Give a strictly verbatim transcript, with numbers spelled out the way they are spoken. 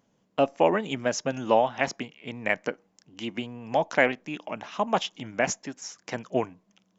A foreign investment law has been enacted, giving more clarity on how much investors can own.